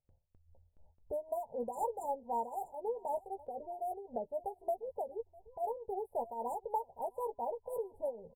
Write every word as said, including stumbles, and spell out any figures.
તેમના ઉદાર દાન દ્વારા અમે માત્ર કરોડોની બચત જ નથી કરી, પરંતુ સકારાત્મક અસર પણ કરી છે.